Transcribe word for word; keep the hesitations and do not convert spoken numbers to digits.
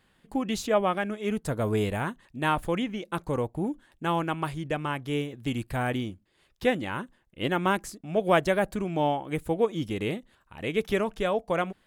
Ikundi cia waganu irutaga wĩra na borithi akoroku na ona mahinda mangĩ thirikari. Kenya ĩna max mũgwanja gaturumo gĩbũgũ igĩrĩ harĩ gĩkĩro kĩa ũkora